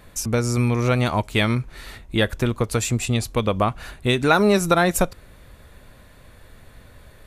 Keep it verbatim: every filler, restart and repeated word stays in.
bez zmrużenia okiem, jak tylko coś im się nie spodoba. Dla mnie zdrajca